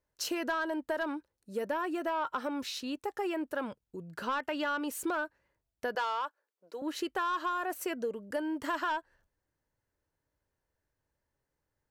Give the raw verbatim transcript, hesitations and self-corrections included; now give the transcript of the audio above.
उच्छेदानन्तरं यदा यदा अहं शीतकयन्त्रम् उद्घाटयामि स्म तदा दूषिताहारस्य दुर्गन्धः